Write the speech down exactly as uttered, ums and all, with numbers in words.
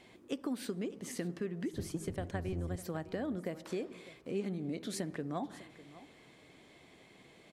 et consommer, parce que c'est un peu le but aussi, c'est faire travailler nos restaurateurs, nos cafetiers, et animer tout simplement.